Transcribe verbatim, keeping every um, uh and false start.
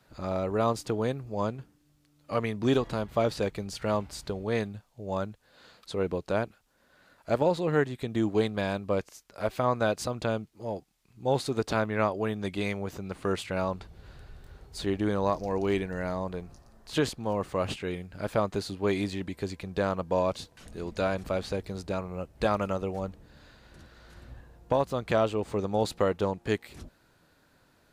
Uh, rounds to win, one. I mean, bleed out time, five seconds. Rounds to win, one. Sorry about that. I've also heard you can do wingman, but I found that sometimes, well, most of the time you're not winning the game within the first round. So you're doing a lot more waiting around, and it's just more frustrating. I found this was way easier because you can down a bot. It will die in five seconds, down, an down another one. Bots on casual, for the most part, don't pick